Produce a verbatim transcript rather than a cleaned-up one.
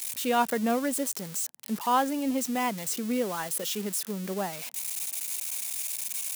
She offered no resistance, and pausing in his madness he realized that she had swooned away.